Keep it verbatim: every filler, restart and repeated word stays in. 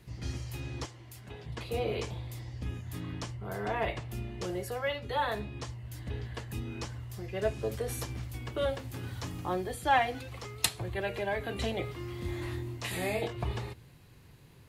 Okay. All right. When it's already done, we're gonna put this spoon on the side. We're gonna get our container. All right.